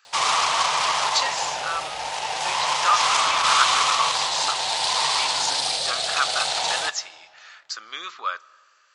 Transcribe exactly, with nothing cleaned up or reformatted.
which is um, making Darkness mean macrocosm. It means that we don't have that ability to move words